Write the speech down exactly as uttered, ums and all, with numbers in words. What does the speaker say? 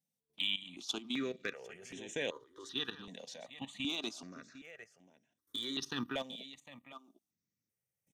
Y soy vivo, pero yo sí soy feo. Tú sí eres linda, o sea, tú sí eres humana. Y ella está en plan, y ella está en plan,